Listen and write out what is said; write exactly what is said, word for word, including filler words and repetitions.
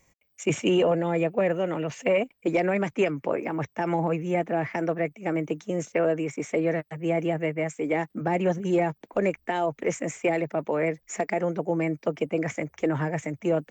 Si sí o no hay acuerdo, no lo sé. Ya no hay más tiempo, digamos, estamos hoy día trabajando prácticamente quince o dieciséis horas diarias desde hace ya varios días conectados, presenciales, para poder sacar un documento que tenga que nos haga sentido